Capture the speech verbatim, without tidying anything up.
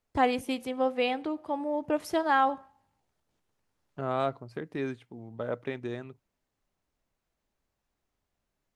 Tá ali se desenvolvendo como profissional. Ah, com certeza, tipo, vai aprendendo.